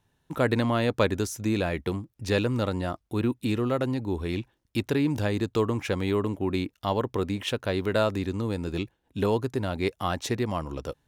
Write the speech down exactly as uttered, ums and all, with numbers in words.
കഠിനമായ പരിതഃസ്ഥിതിയിലായിട്ടും ജലം നിറഞ്ഞ ഒരു ഇരുളടഞ്ഞ ഗുഹയിൽ ഇത്രയും ധൈര്യത്തോടും ക്ഷമയോടും കൂടി അവർ പ്രതീക്ഷ കൈവിടാതിരുന്നുവെന്നതിൽ ലോകത്തിനാകെ ആശ്ചര്യമാണുള്ളത്.